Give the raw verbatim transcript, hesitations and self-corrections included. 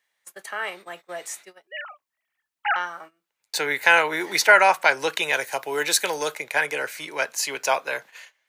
it's the time. Like, let's do it now. Um, so we kind of, we, we start off by looking at a couple. We were just going to look and kind of get our feet wet, see what's out there.